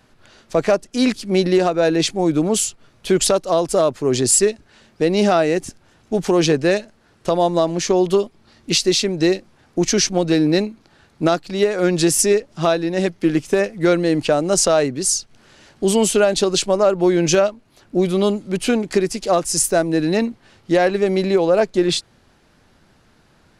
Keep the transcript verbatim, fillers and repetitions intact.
Fakat ilk milli haberleşme uydumuz TürkSat altı A projesi ve nihayet bu projede tamamlanmış oldu. İşte şimdi uçuş modelinin nakliye öncesi halini hep birlikte görme imkanına sahibiz. Uzun süren çalışmalar boyunca uydunun bütün kritik alt sistemlerinin yerli ve milli olarak geliştirilmesi